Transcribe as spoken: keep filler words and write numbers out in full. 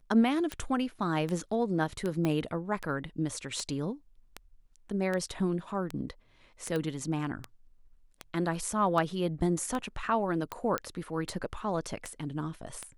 A man of twenty-five is old enough to have made a record, Mister Steele." The mayor's tone hardened. So did his manner. And I saw why he had been such a power in the courts before he took up politics and an office.